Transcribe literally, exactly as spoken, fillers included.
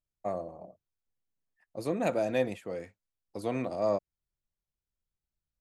آه، أظن هابقى أناني شوية، أظن آه.